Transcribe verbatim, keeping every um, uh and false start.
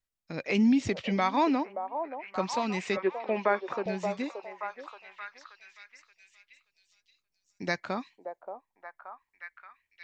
Heu, ennemi, c'est plus marrant, non? Comme ça, on essaie de combattre nos idées. D'accord.